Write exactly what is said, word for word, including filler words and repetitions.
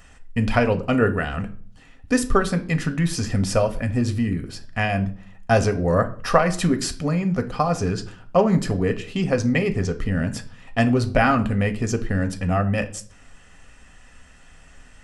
Entitled Underground, this person introduces himself and his views, and, as it were, tries to explain the causes owing to which he has made his appearance and was bound to make his appearance in our midst.